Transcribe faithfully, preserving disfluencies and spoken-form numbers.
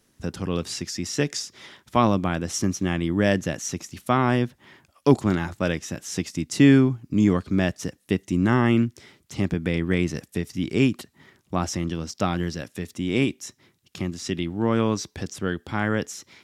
the total of sixty-six, followed by the Cincinnati Reds at sixty-five, Oakland Athletics at sixty-two, New York Mets at fifty-nine, Tampa Bay Rays at fifty-eight, Los Angeles Dodgers at fifty-eight, Kansas City Royals, Pittsburgh Pirates,